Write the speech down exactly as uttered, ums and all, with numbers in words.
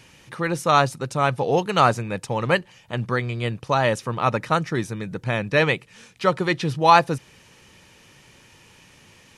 criticised at the time for organising their tournament and bringing in players from other countries amid the pandemic. Djokovic's wife has